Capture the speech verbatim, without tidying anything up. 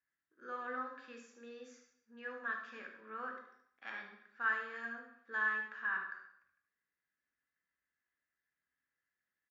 Lorong Kismis, New Market Road, and Firefly Park.